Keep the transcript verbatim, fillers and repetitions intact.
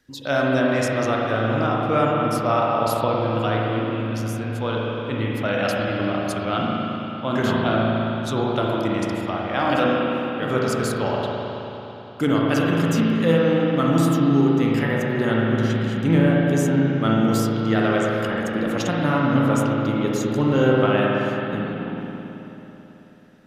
Ähm, beim nächsten Mal sagt er Lunge abhören, und zwar aus folgenden drei Gründen ist es sinnvoll, in dem Fall erstmal die Lunge abzuhören. Und genau. ähm, so, dann kommt die nächste Frage. Ja, und dann wird es gescored. Genau, also im Prinzip, äh, man muss zu den Krankheitsbildern unterschiedliche Dinge wissen. Man muss idealerweise die Krankheitsbilder verstanden haben. Ne? Was liegt dem jetzt zugrunde bei